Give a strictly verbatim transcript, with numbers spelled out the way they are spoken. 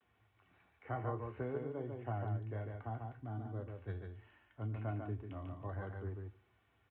Cafodd ffyrdd ei cau ger Parc Manwerthu yn Llandudno oherwydd